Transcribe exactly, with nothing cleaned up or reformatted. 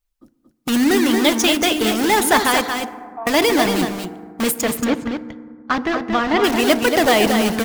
ഇന്ന് നിങ്ങൾ ചെയ്ത എല്ലാ സഹായവും വളരെ നന്ദി മിസ്റ്റർ സ്മിത്ത്. അത് വളരെ വിലപ്പെട്ടതായിരുന്നു.